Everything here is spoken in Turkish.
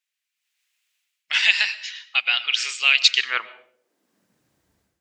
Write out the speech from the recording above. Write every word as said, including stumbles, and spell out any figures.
Ha, ben hırsızlığa hiç girmiyorum.